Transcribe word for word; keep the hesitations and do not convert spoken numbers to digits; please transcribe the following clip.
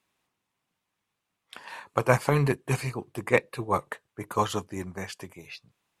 But I found it difficult to get to work because of the investigation.